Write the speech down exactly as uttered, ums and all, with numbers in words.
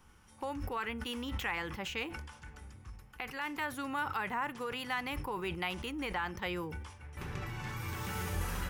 Home ક્વોરન્ટીનની trial થશે. Atlanta ઝૂમાં અઢાર ગોરિલાને Covid nineteen નિદાન થયું.